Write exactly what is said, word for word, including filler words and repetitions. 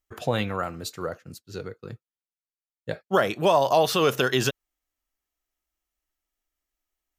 playing around misdirection specifically. Yeah. Right. Well, also if there isn't